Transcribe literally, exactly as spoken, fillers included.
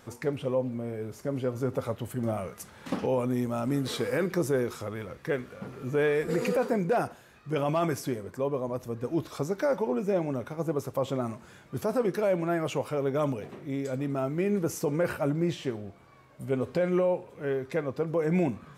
הסכם שלום, הסכם שיחזיר את החטופים לארץ. או אני מאמין שאין כזה, חלילה. כן, זה נקיטת עמדה ברמה מסוימת, לא ברמת ודאות חזקה, קוראים לזה אמונה, ככה זה בשפה שלנו. בשפת המקרא האמונה היא משהו אחר לגמרי. היא, אני מאמין וסומך על מישהו, ונותן לו, כן, נותן בו אמון.